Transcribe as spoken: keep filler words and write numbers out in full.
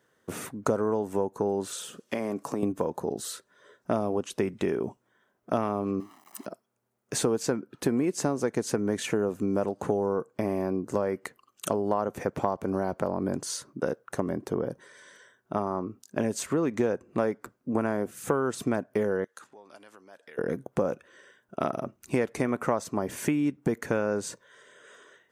guttural vocals and clean vocals, uh, which they do. Um, so it's a, to me, it sounds like it's a mixture of metalcore and like a lot of hip hop and rap elements that come into it. Um, and it's really good. Like when I first met Eric, well, I never met Eric, but, uh, he had came across my feed because